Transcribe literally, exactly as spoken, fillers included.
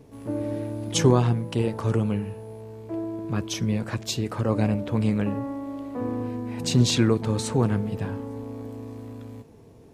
주와 함께 걸음을 맞추며 같이 걸어가는 동행을 진실로 더 소원합니다.